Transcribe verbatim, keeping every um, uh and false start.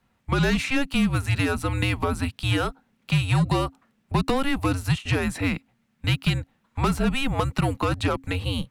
Malaysia کے وزیر اعظم نے واضح کیا کہ یوگا بطور ورزش جائز ہے لیکن مذہبی منتروں کا جپ نہیں۔